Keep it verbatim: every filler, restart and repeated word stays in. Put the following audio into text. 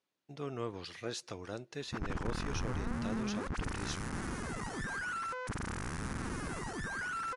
Creando nuevos restaurantes y negocios orientados al turismo.